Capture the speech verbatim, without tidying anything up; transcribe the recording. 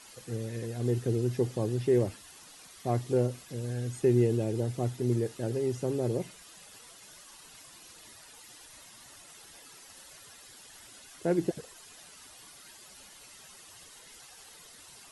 E, Amerika'da da çok fazla şey var. Farklı e, seviyelerden, farklı milletlerden insanlar var. Tabii tabii.